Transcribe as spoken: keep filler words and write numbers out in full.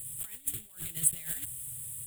friend Morgan is there.